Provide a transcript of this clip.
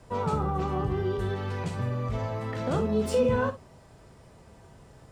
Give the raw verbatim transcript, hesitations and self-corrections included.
こんにちは。